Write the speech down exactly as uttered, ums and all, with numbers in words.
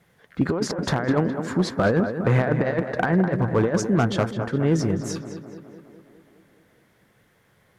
Die größte Abteilung, Fußball, beherbergt eine der populärsten Mannschaften Tunesiens.